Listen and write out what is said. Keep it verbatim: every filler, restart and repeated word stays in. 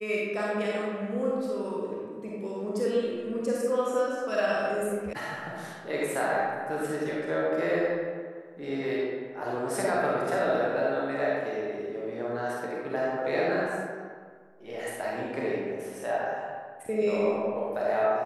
que cambiaron mucho, tipo, muchas, muchas cosas para decir que... Exacto, entonces yo creo que eh, algunos se han aprovechado, la verdad, no, mira que yo vi unas películas coreanas y están increíbles, o sea, no Sí, comparable.